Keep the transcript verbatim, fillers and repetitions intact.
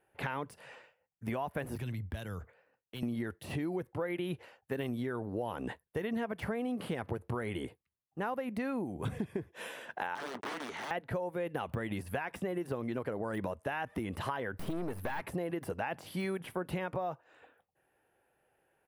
count, the offense is going to be better in year two with Brady than in year one. They didn't have a training camp with Brady. Now they do. uh, Brady had COVID. Now Brady's vaccinated, so you're not going to worry about that. The entire team is vaccinated, so that's huge for Tampa.